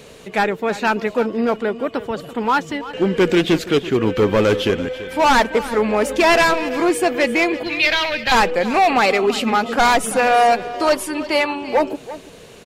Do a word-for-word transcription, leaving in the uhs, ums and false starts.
care a fost și anul trecut, mi-a plăcut, a fost frumoasă. Cum petreceți Crăciunul pe Valea Cernei? Foarte frumos, chiar am vrut să vedem cum era odată. Nu mai reușim acasă, toți suntem ocupați.